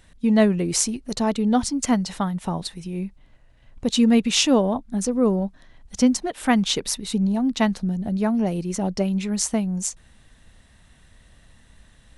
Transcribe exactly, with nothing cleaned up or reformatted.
You know, Lucy, that I do not intend to find fault with you, but you may be sure, as a rule, that intimate friendships between young gentlemen and young ladies are dangerous things.